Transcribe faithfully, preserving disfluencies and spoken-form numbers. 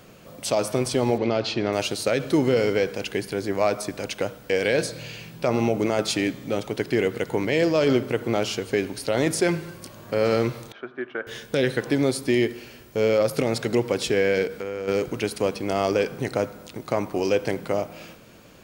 Sastanci mogu naći na našem sajtu w w w tačka istrazivaci tačka r s. Tamo mogu naći da nas kontaktiraju preko maila ili preko naše Facebook stranice. E, što se tiče daljih aktivnosti, e, astronomska grupa će e, učestvovati na letnjem kampu Letenka